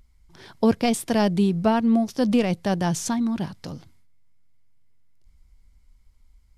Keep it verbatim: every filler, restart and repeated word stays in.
Orchestra di Bournemouth diretta da Simon Rattle.